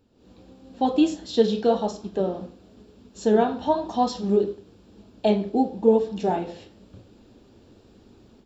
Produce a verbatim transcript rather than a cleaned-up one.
Fortis Surgical Hospital Serapong Course Road and Woodgrove Drive